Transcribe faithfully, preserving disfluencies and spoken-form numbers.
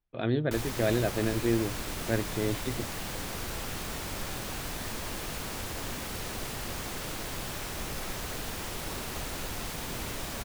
A mí me parece que vale la pena el riesgo, porque